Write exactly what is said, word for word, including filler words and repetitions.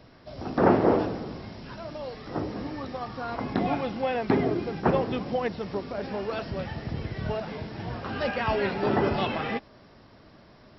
I don't know who was on top, who was winning, because since we don't do points in professional wrestling, but I think Al was a little bit up.